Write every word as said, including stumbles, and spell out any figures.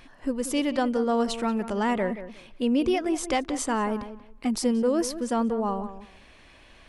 who was seated on the lowest rung of the ladder, immediately stepped aside, and soon Louis was on the wall.